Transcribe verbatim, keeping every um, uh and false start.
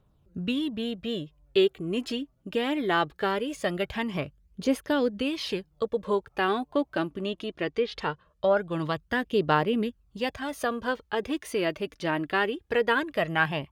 B B B एक निजी, गैर लाभकारी संगठन है जिसका उद्देश्य उपभोक्ताओं को कंपनी की प्रतिष्ठा और गुणवत्ता के बारे में यथासंभव अधिक से अधिक जानकारी प्रदान करना है।